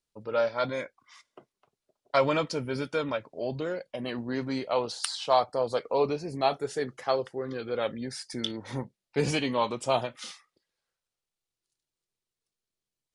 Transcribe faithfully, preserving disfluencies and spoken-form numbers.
but I hadn't. I went up to visit them like older, and it really, I was shocked. I was like, oh, this is not the same California that I'm used to visiting all the time.